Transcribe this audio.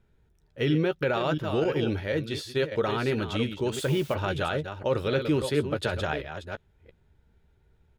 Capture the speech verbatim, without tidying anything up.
علم قراءت وہ علم ہے جس سے قرآن مجید کو صحیح پڑھا جائے اور غلطیوں سے بچا جائے۔